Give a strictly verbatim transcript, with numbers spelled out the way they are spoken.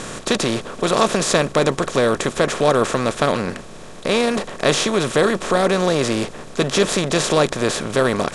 Titi was often sent by the bricklayer to fetch water from the fountain, and, as she was very proud and lazy, the gypsy disliked this very much.